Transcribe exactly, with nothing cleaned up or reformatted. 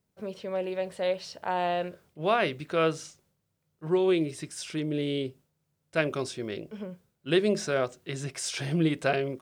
me through my leaving cert. Um, Why? Because rowing is extremely time consuming. Mm-hmm. Leaving cert is extremely time